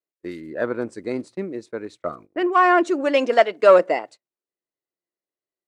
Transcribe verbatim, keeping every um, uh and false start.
The evidence against him is very strong. Then why aren't you willing to let it go at that?